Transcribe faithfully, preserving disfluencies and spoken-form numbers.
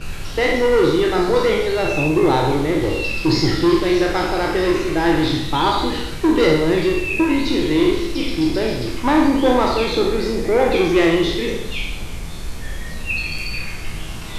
Tecnologia na modernização do agronegócio. O circuito ainda passará pelas cidades de Passos, Uberlândia, Curitizeiro e Pitangui. Mais informações sobre os encontros e a inscrição